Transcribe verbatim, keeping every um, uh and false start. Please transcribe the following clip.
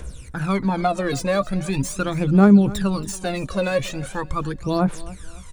I hope my mother is now convinced that I have no more talents than inclination for a public life.